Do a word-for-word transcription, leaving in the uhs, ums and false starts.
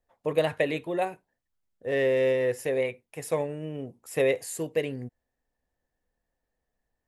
Porque en las películas eh, se ve que son, se ve súper